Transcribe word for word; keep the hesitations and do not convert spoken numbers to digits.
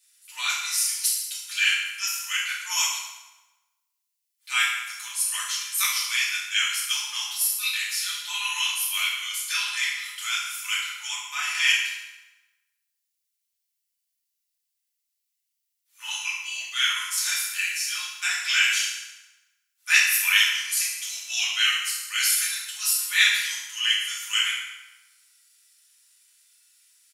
Drive is used to clamp the threaded rod. Tighten the construction in such a way that there is no noticeable axial tolerance while you are still able to turn the threaded rod by hand. Normal ball bearings have axial backlash. That's why using two ball bearings press fit into a square tube to link the threading.